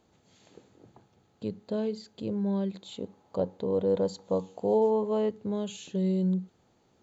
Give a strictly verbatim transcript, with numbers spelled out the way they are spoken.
китайский мальчик который распаковывает машинки